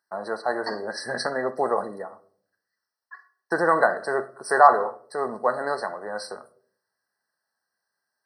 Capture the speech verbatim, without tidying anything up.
反正就它就是一个人生的一个步骤一样，就这种感觉，就是随大流，就是完全没有想过这件事。